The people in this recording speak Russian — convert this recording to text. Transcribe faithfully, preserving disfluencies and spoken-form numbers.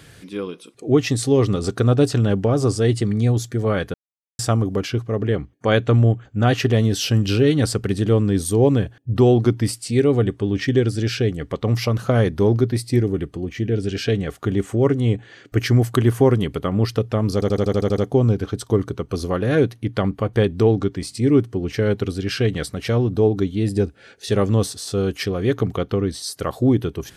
делается? Очень сложно. Законодательная база за этим не успевает. Самых больших проблем. Поэтому начали они с Шэньчжэня, с определенной зоны, долго тестировали, получили разрешение. Потом в Шанхае долго тестировали, получили разрешение. В Калифорнии. Почему в Калифорнии? Потому что там законы это хоть сколько-то позволяют, и там опять долго тестируют, получают разрешение. Сначала долго ездят все равно с человеком, который страхует эту